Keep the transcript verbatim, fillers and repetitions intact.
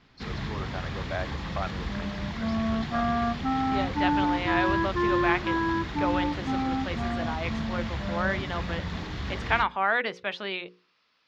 So it's cool to kind of go back and finally look at it, especially the first time. Yeah, definitely. I would love to go back and go into some of the places that I explored before, you know, but it's kind of hard, especially